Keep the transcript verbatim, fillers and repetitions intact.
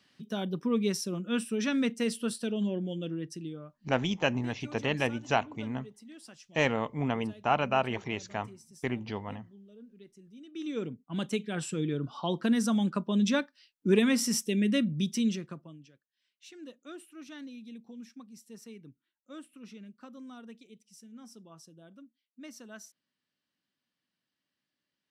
miktarda progesteron, östrojen ve testosteron hormonları üretiliyor. La vita di una cittadella di Zarquin era una ventata d'aria fresca per il giovane. Bunların üretildiğini biliyorum ama tekrar söylüyorum. Halka ne zaman kapanacak? Üreme sistemi de bitince kapanacak. Şimdi östrojenle ilgili konuşmak isteseydim, östrojenin kadınlardaki etkisini nasıl bahsederdim? Mesela